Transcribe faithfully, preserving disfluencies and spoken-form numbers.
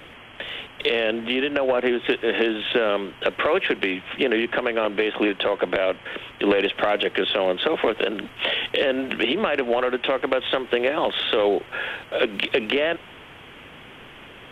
And you didn't know what his, his um, approach would be. You know, you're coming on basically to talk about your latest project and so on and so forth. And and he might have wanted to talk about something else. So, uh, again,